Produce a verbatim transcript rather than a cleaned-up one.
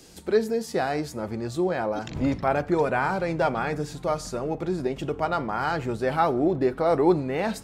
presidenciais na Venezuela. E para piorar ainda mais a situação, o presidente do Panamá, José Raul, declarou nesta